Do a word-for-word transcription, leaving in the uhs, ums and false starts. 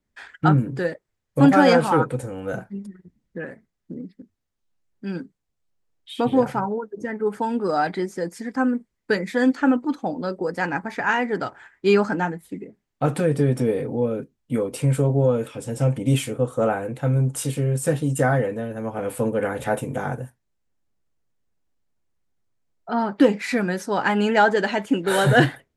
啊，嗯，对，风文化车也好啊，上是有不同的。嗯，对，肯定是，嗯，包括是啊。房屋的建筑风格啊这些，其实他们本身他们不同的国家，哪怕是挨着的，也有很大的区别。啊，对对对，我有听说过，好像像比利时和荷兰，他们其实算是一家人，但是他们好像风格上还差挺大的。哦，对，是没错，哎，您了解的还挺多的。